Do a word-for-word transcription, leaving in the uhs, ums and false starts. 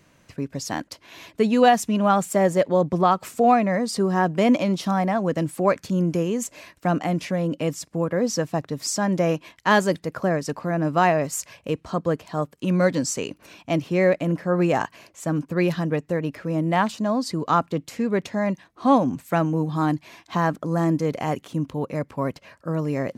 three percent. The U S, meanwhile, says it will block foreigners who have been in China within fourteen days from entering its borders effective Sunday as it declares the coronavirus a public health emergency. And here in Korea, some three hundred thirty Korean nationals who opted to return home from Wuhan have landed at Gimpo Airport earlier